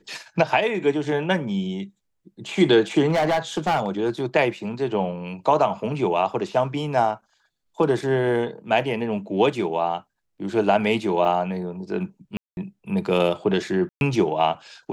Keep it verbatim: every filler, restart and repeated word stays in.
那还有一个就是，那你去的去人家家吃饭，我觉得就带一瓶这种高档红酒啊，或者香槟呐、或者是买点那种果酒啊，比如说蓝莓酒啊，那种那那个或者是冰酒啊，